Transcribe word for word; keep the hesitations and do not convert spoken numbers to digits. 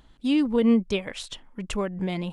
You wouldn't darest, retorted Minnie.